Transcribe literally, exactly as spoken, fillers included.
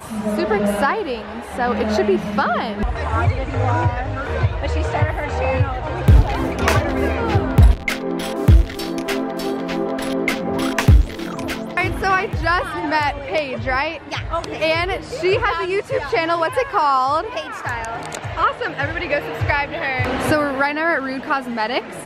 Super exciting, so it should be fun. But she started her channel. Alright, so I just met Paige, right? Yeah. Okay. And she has a YouTube channel. What's it called? Paige Style. Awesome. Everybody go subscribe to her. So right now we're at Rude Cosmetics.